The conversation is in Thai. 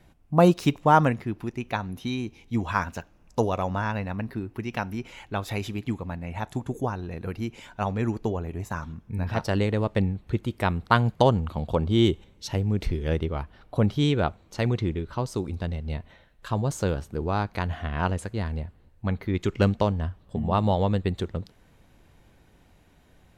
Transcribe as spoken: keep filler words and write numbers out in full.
ไม่คิดว่ามันคือพฤติกรรมที่อยู่ห่างจากตัวเรามากเลยนะมันคือพฤติกรรมที่เราใช้ชีวิตอยู่กับมันในแทบทุกๆวันเลยโดยที่เราไม่รู้ตัวเลยด้วยซ้ำนะครับจะเรียกได้ว่าเป็นพฤติกรรมตั้งต้นของคนที่ใช้มือถือเลยดีกว่าคนที่แบบใช้มือถือหรือเข้าสู่อินเทอร์เน็ตเนี่ยคำว่า search หรือว่าการหาอะไรสักอย่างเนี่ยมันคือจุดเริ่มต้นนะผมว่ามองว่ามันเป็นจุดเริ่ม